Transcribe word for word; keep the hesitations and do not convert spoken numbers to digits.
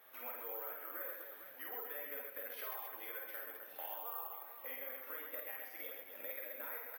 You want to go around your wrist. You are then going to finish off, and you're going to turn the palm up, and you're going to create the X again, and make it a nice